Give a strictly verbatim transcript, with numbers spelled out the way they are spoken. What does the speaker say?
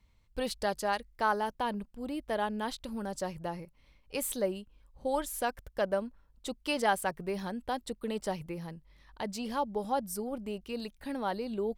ਭ੍ਰਿਸ਼ਟਾਚਾਰ, ਕਾਲਾ ਧਨ ਪੂਰੀ ਤਰ੍ਹਾਂ ਨਸ਼ਟ ਹੋਣਾ ਚਾਹੀਦਾ ਹੈ, ਇਸ ਲਈ ਹੋਰ ਸਖ਼ਤ ਕਦਮ ਚੁੱਕੇ ਜਾ ਸਕਦੇ ਹਨ ਤਾਂ ਚੁੱਕਣੇ ਚਾਹੀਦੇ ਹਨ, ਅਜਿਹਾ ਬਹੁਤ ਜ਼ੋਰ ਦੇ ਕੇ ਲਿਖਣ ਵਾਲੇ ਲੋਕ